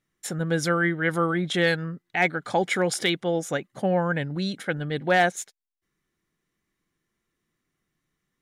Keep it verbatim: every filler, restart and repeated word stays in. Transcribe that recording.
in the Missouri River region, agricultural staples like corn and wheat from the Midwest.